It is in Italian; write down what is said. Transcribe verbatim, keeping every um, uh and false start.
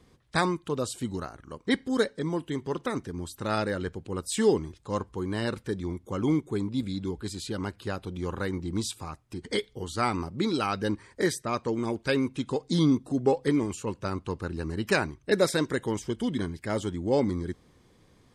tanto da sfigurarlo. Eppure è molto importante mostrare alle popolazioni il corpo inerte di un qualunque individuo che si sia macchiato di orrendi misfatti, e Osama Bin Laden è stato un autentico incubo, e non soltanto per gli americani. È da sempre consuetudine nel caso di uomini